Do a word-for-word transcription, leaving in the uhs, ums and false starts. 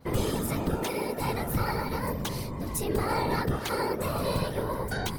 네 자꾸 그대란 사람 놓지 말라고 하네요.